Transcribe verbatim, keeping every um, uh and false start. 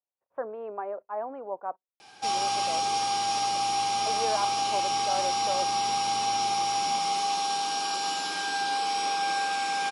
For me, my I only woke up two years ago, a year after COVID started, so